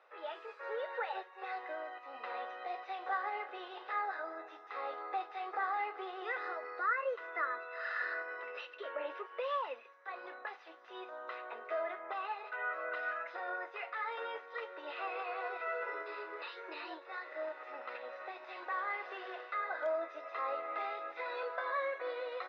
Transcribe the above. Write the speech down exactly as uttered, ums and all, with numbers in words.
I can sleep with. Let's snuggle tonight, bedtime Barbie. I'll hold you tight, bedtime Barbie. Your whole body's soft. Let's get ready for bed. Time to brush your teeth and go to bed. Close your eyes, sleepy head. Night, night. Snuggle tonight, bedtime Barbie. I'll hold you tight, bedtime Barbie.